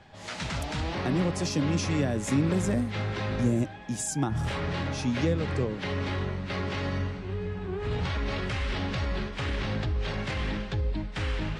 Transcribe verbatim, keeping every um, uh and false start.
אני רוצה שמי שיאזין לזה י... ישמח, שיהיה לו טוב.